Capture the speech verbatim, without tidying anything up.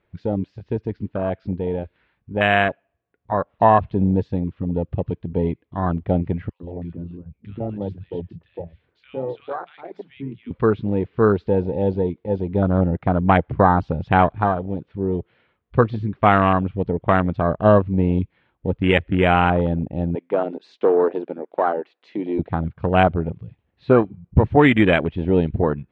some statistics and facts and data that are often missing from the public debate on gun control and gun, gun legislation today. So, so I, I can speak to you personally first as as a as a gun owner, kind of my process, how how I went through purchasing firearms, what the requirements are of me, what the F B I and, and the gun store has been required to do kind of collaboratively. So before you do that, which is really important,